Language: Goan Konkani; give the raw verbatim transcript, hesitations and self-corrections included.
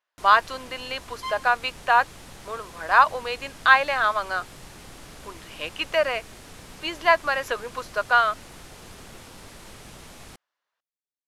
वाचून दिल्लीं पुस्तकां विकतात म्हूण व्हडा उमेदीन आयलें हांव हांगां. पूण हें कितें रे? पिंजल्यांत मरे सगळीं पुस्तकां.